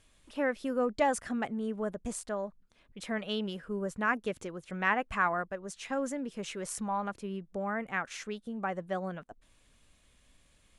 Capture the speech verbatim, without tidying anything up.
care if Hugo does come at me with a pistol," returned Amy, who was not gifted with dramatic power, but was chosen because she was small enough to be borne out shrieking by the villain of the